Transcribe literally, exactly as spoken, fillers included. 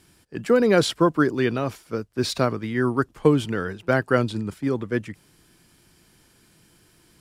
Joining us appropriately enough at this time of the year, Rick Posner. His background's in the field of education.